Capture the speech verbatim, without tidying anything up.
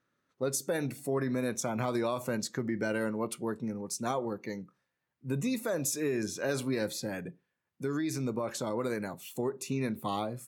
let's spend forty minutes on how the offense could be better and what's working and what's not working. The defense is, as we have said, the reason the Bucs are, what are they now, fourteen and five?